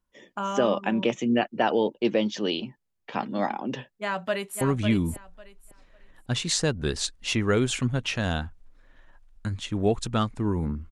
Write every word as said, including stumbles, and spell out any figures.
Um, so I'm guessing that that will eventually come around. Yeah, but it's... For review. As she said this, she rose from her chair, and she walked about the room.